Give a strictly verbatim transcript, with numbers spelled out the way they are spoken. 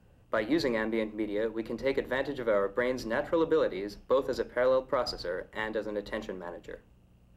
By using ambient media, we can take advantage of our brain's natural abilities, both as a parallel processor and as an attention manager.